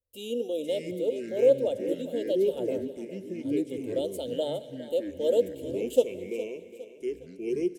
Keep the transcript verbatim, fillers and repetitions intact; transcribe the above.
तीन म्हयन्या भितर परत वाडटली खंय ताची हाडां आनी दोतोरान सांगलां तें परत घेवंक शकना.